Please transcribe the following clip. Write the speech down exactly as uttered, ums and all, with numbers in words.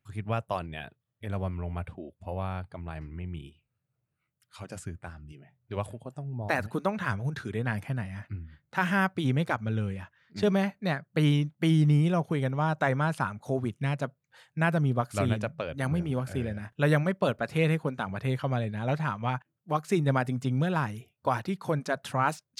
คิดว่าตอนเนี้ยเอราวัณลงมาถูกเพราะว่ากำไรมันไม่มีเขาจะซื้อตามดีไหมหรือว่าคุณก็ต้องมองแต่คุณต้องถามว่าคุณถือได้นานแค่ไหนอะถ้าห้าปีไม่กลับมาเลยอะเชื่อไหมเนี่ยปีปีนี้เราคุยกันว่าไตรมาสสามโควิดน่าจะน่าจะมีวัคซีนยังไม่มีวัคซีนเลยนะเรายังไม่เปิดประเทศให้คนต่างประเทศเข้ามาเลยนะแล้วถามว่าวัคซีนจะมาจริงๆเมื่อไหร่กว่าที่คนจะ trust